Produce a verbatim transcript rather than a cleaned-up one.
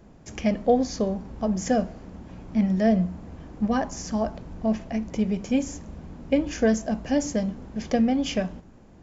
can also observe and learn what sort of activities interest a person with dementia.